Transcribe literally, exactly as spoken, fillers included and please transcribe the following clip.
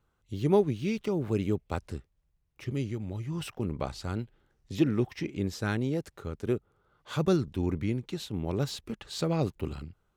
یمو ییتیو ؤرۍیَو پتہٕ چھ مےٚ یہ مویوٗس کن باسان ز لکھ چھ انسانیت خٲطرٕ ہبل دوربین کس مۄلس پیٹھ سوال تلان۔